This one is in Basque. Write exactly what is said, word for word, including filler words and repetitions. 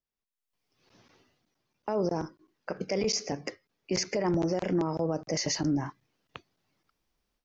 Hau da, kapitalistak, hizkera modernoago batez esanda.